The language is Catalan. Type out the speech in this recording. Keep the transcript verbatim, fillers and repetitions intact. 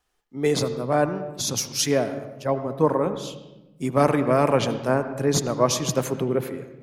Més endavant s'associà amb Jaume Torres i va arribar a regentar tres negocis de fotografia.